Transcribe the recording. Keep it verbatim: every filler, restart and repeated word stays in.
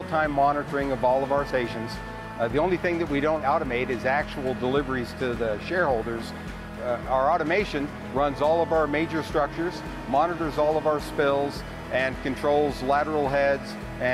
Time monitoring of all of our stations. Uh, the only thing that we don't automate is actual deliveries to the shareholders. Uh, our automation runs all of our major structures, monitors all of our spills, and controls lateral heads